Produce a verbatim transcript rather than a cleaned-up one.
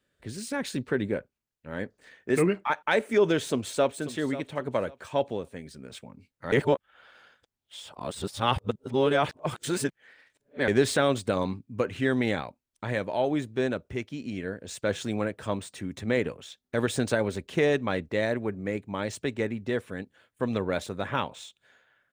because this is actually pretty good. All right. This, okay. I, I feel there's some substance some here. We could talk about a couple of things in this one. All right. Man, this sounds dumb, but hear me out. I have always been a picky eater, especially when it comes to tomatoes. Ever since I was a kid, my dad would make my spaghetti different from the rest of the house.